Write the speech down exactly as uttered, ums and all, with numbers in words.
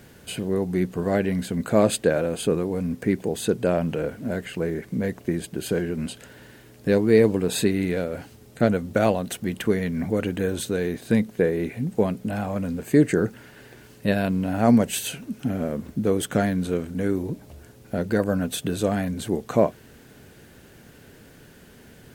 So we'll be providing some cost data so that when people sit down to actually make these decisions, they'll be able to see uh, kind of balance between what it is they think they want now and in the future, and how much uh, those kinds of new uh, governance designs will cost.